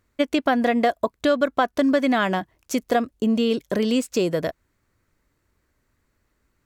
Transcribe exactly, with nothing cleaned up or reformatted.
രണ്ടായിരത്തിപന്ത്രണ്ട് October പത്തൊൻപതിനാണ് ചിത്രം ഇന്ത്യയിൽ release ചെയ്തത്.